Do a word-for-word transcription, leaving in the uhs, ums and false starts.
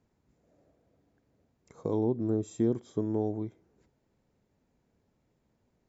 холодное сердце новый